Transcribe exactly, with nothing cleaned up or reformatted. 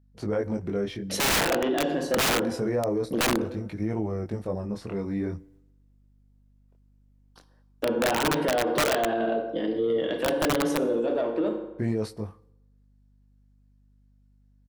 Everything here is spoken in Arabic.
سباقات مات بلا يشد. بعدين ألف سلامة. دي سريعة ويصل بروتين كتير وتنفع مع الناس الرياضية. طب عندك يا طارق يعني أكلات تانية مثلا للغدا أو كده؟ في يا اسطى